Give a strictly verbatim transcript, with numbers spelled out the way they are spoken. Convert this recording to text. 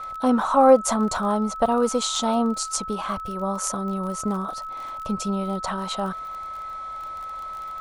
I'm horrid sometimes, but I was ashamed to be happy while Sonia was not, continued Natasha.